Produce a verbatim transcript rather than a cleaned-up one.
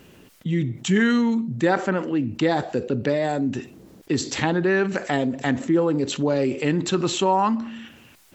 you do definitely get that the band is tentative and, and feeling its way into the song.